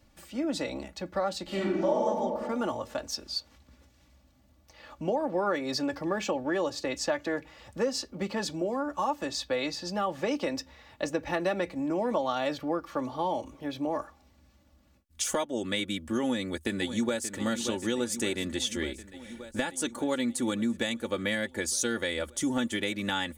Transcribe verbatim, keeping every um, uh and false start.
refusing to prosecute low-level criminal offenses. More worries in the commercial real estate sector, this because more office space is now vacant as the pandemic normalized work from home. Here's more. Trouble may be brewing within the U S commercial real estate industry. That's according to a new Bank of America survey of two hundred eighty-nine